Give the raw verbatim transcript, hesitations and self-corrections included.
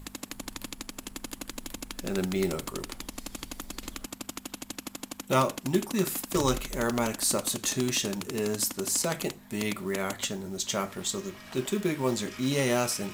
an amino group. Now, nucleophilic aromatic substitution is the second big reaction in this chapter. So the, the two big ones are E A S and